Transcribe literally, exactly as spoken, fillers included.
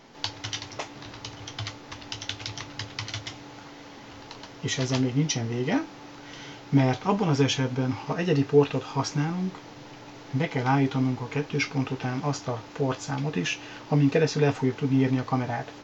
És ezzel még nincsen vége, mert abban az esetben, ha egyedi portot használunk, be kell állítanunk a kettős pont után azt a portszámot is, amin keresztül el fogjuk tudni írni a kamerát.